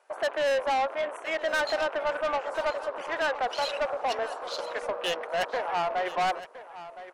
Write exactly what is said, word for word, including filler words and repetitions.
Niestety za więc jedyna alternatywa, którą można zobaczyć, to się renta. Bardzo dobry pomysł. Wszystkie są piękne, a najbardziej...